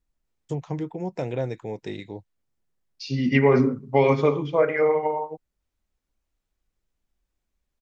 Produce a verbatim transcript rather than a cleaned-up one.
Es un cambio como tan grande, como te digo. Sí, y vos, vos sos usuario